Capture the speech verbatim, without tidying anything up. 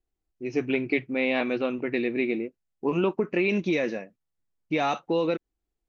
जैसे ब्लिंकिट में या अमेजोन पे डिलीवरी के लिए, उन लोग को ट्रेन किया जाए कि आपको अगर